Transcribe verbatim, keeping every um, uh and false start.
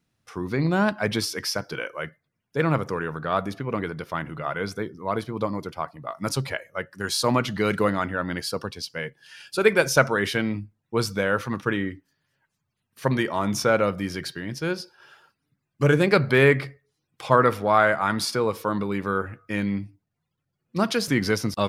proving that. I just accepted it. Like, they don't have authority over God. These people don't get to define who God is. They, a lot of these people don't know what they're talking about. And that's okay. Like, there's so much good going on here. I'm going to still participate. So I think that separation was there from a pretty, from the onset of these experiences. But I think a big part of why I'm still a firm believer in not just the existence of